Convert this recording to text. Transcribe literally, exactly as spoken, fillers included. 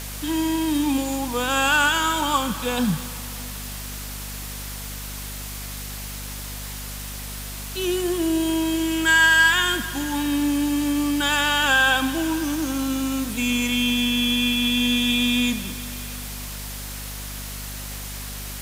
مباركة إنا كنا منذرين